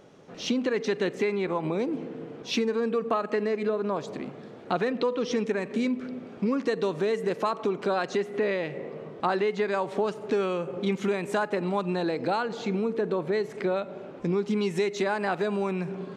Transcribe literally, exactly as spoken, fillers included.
și între cetățenii români și în rândul partenerilor noștri. Avem totuși între timp multe dovezi de faptul că aceste alegeri au fost influențate în mod nelegal și multe dovezi că în ultimii zece ani avem un